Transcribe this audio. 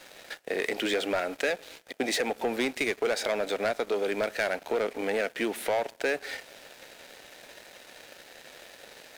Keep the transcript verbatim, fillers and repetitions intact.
eh, entusiasmante, e quindi siamo convinti che quella sarà una giornata dove rimarcare ancora in maniera più forte